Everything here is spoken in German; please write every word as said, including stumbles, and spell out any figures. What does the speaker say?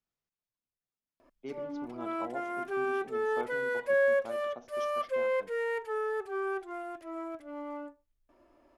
Lebensmonat auf und tun sich in den folgenden Wochen zum Teil drastisch verstärken.